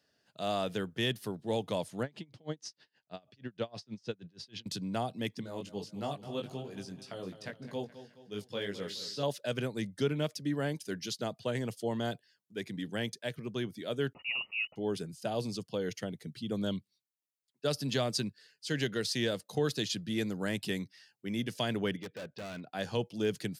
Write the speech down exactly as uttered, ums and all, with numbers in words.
uh, their bid for World Golf ranking points. Uh, Peter Dawson said the decision to not make them eligible is not political. It is entirely technical. Live players are self-evidently good enough to be ranked. They're just not playing in a format where they can be ranked equitably with the other tours and thousands of players trying to compete on them. Dustin Johnson, Sergio Garcia, of course they should be in the ranking. We need to find a way to get that done. I hope Liv can